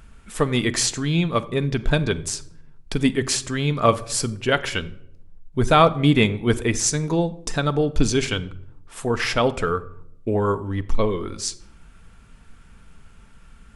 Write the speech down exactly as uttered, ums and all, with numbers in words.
From the extreme of independence to the extreme of subjection, without meeting with a single tenable position for shelter or repose.